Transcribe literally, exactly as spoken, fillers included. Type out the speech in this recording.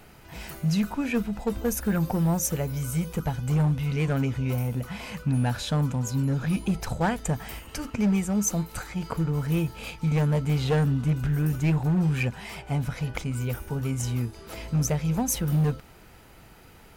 Du coup, je vous propose que l'on commence la visite par déambuler dans les ruelles. Nous marchons dans une rue étroite. Toutes les maisons sont très colorées. Il y en a des jaunes, des bleus, des rouges. Un vrai plaisir pour les yeux. Nous arrivons sur une